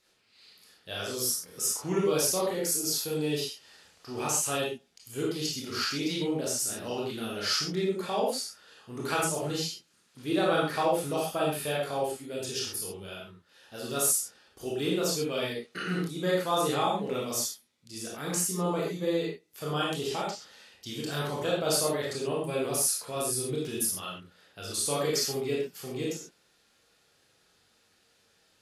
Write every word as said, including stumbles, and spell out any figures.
Ja, also das, das Coole bei StockX ist, finde ich, du hast halt wirklich die Bestätigung, dass es ein originaler Schuh, den du kaufst, und du kannst auch nicht weder beim Kauf noch beim Verkauf über den Tisch gezogen werden. Also das Problem, das wir bei eBay quasi haben, oder was diese Angst, die man bei eBay vermeintlich hat, die wird einem komplett bei StockX genommen, weil du hast quasi so einen Mittelsmann. Also StockX fungiert, fungiert